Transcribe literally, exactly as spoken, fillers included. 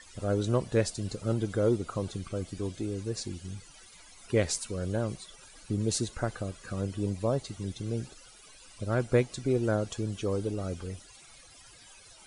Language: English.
But I was not destined to undergo the contemplated ordeal this evening. Guests were announced, whom Missus Packard kindly invited me to meet, but I begged to be allowed to enjoy the library.